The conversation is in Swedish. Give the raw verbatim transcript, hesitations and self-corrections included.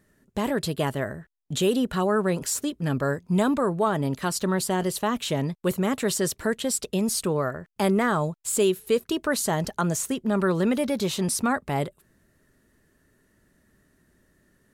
better together. J D Power ranks Sleep Number number one in customer satisfaction with mattresses purchased in-store. And now, save fifty percent on the Sleep Number Limited Edition Smart Bed.